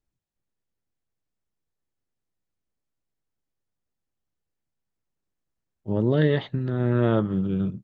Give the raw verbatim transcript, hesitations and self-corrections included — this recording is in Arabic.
والله احنا ب-